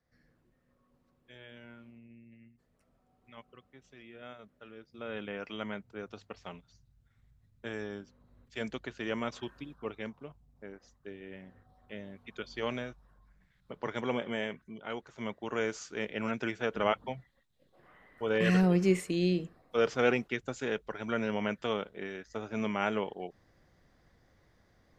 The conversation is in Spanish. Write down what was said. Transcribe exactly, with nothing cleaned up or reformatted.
Em, no, creo que sería tal vez la de leer la mente de otras personas. Eh, Siento que sería más útil, por ejemplo, este, en situaciones. Por ejemplo, me- me- algo que se me ocurre es eh, en una entrevista de trabajo poder, Ah, oye, sí. poder saber en qué estás, eh, por ejemplo, en el momento eh, estás haciendo mal o, o